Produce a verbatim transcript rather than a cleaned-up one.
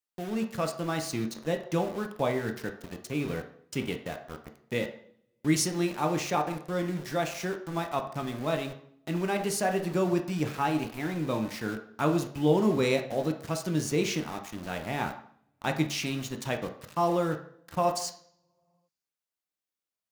fully customized suits that don't require a trip to the tailor to get that perfect fit. Recently, I was shopping for a new dress shirt for my upcoming wedding, and when I decided to go with the Hyde herringbone shirt, I was blown away at all the customization options I have. I could change the type of collar, cuffs,